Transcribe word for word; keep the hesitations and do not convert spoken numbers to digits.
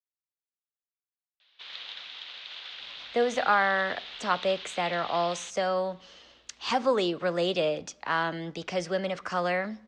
Those are topics that are also heavily related um, because women of color